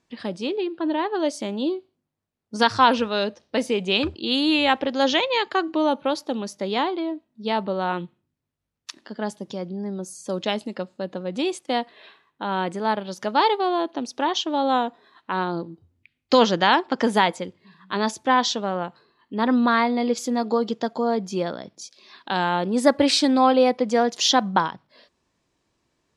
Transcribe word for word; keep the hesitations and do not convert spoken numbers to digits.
приходили, им понравилось, они захаживают по сей день. И а предложение как было, просто мы стояли, я была как раз-таки одним из соучастников этого действия, Дилара разговаривала, там спрашивала, тоже, да, показатель, она спрашивала, нормально ли в синагоге такое делать, не запрещено ли это делать в шаббат.